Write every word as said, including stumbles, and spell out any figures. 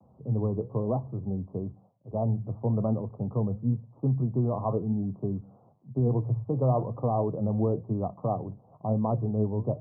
in the way that pro wrestlers need to, again, the fundamentals can come. If you simply do not have it in you to be able to figure out a crowd and then work through that crowd, I imagine they will get